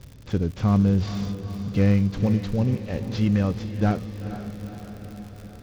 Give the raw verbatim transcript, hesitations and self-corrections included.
to the Thomas Gang twenty twenty at gmail dot com.